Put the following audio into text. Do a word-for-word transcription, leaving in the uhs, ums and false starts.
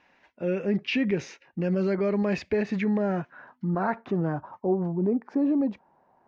uh, antigas, né? Mas agora uma espécie de uma máquina, ou nem que seja